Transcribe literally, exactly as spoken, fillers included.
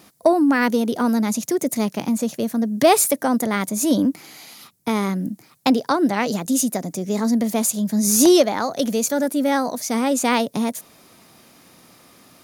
om maar weer die ander naar zich toe te trekken en zich weer van de beste kant te laten zien. Um, en die ander, ja, die ziet dat natuurlijk weer als een bevestiging van, zie je wel, ik wist wel dat hij wel of zij, zij het